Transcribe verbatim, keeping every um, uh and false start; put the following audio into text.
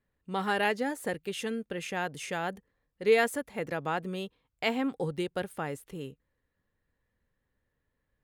مہاراجہ سرکشن پرشاد شادؔ ریاست حیدرآباد میں اہم عہدے پر فائز تھے۔